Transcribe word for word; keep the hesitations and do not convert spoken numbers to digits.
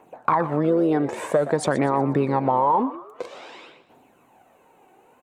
I really am focused right now on being a mom.